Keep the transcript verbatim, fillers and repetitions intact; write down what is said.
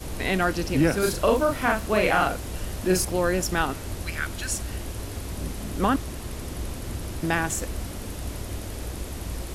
in Argentina. Yes. So it's over halfway up this glorious mountain. We have just mon- massive.